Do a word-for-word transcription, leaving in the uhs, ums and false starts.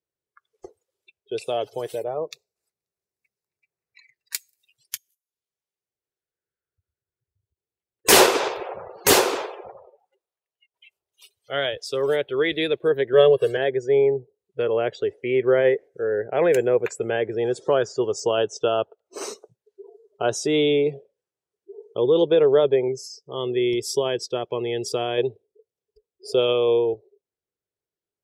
Just thought I'd point that out. Alright, so we're going to have to redo the perfect run with a magazine that'll actually feed right, or I don't even know if it's the magazine, it's probably still the slide stop. I see a little bit of rubbings on the slide stop on the inside, so